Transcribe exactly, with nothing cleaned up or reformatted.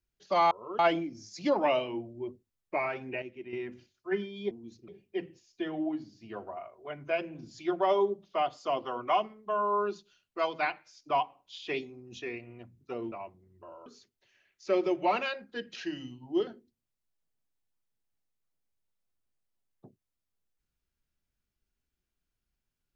by zero by negative three, it's still zero. And then zero plus other numbers, well, that's not changing those numbers. So the one and the two